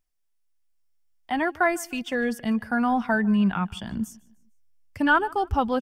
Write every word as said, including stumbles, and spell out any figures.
Enterprise features and kernel hardening options. Canonical Public